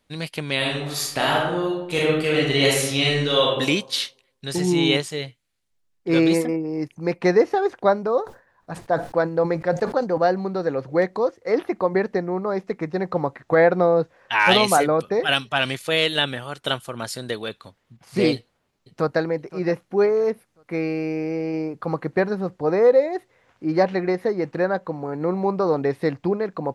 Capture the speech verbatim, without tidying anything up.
Animes que me han gustado, creo que vendría siendo Bleach. No sé si Uh, ese. ¿Lo has visto? eh, me quedé, ¿sabes cuándo? Hasta cuando me encantó cuando va al mundo de los huecos. Él se convierte en uno, este que tiene como que cuernos, Ah, todo ese p- malote. para, para mí fue la mejor transformación de hueco de Sí, él. totalmente. Y después que como que pierde sus poderes y ya regresa y entrena como en un mundo donde es el túnel como